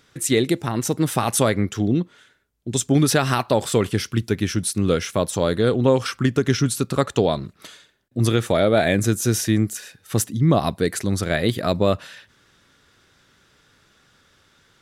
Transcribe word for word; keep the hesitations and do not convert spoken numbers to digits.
speziell gepanzerten Fahrzeugen tun. Und das Bundesheer hat auch solche splittergeschützten Löschfahrzeuge und auch splittergeschützte Traktoren. Unsere Feuerwehreinsätze sind fast immer abwechslungsreich, aber